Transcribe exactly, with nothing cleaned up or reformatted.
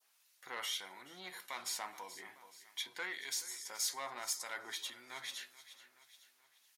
Proszę, niech pan sam powie, czy to jest ta sławna stara gościnność?